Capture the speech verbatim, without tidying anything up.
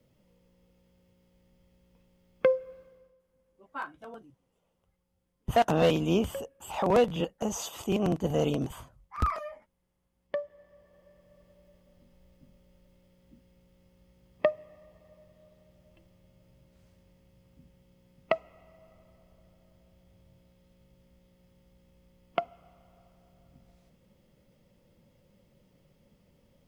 Taqbaylit teḥwaǧ asefti n tedrimt.